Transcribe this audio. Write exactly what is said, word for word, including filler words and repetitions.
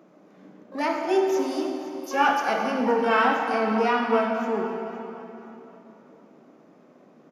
Leslie Kee, George Edwin Bogaert, and Liang Wenfu.